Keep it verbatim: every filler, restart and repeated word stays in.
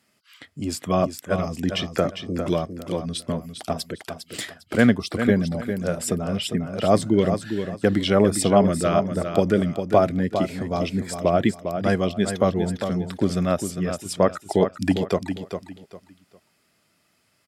iz dva različita ugla, odnosno aspekta. Pre nego što krenemo sa današnjim razgovorom, ja bih želeo sa vama da, da podelim par nekih važnih stvari. Najvažnija stvar u ovom trenutku za nas jeste svakako Digitalk.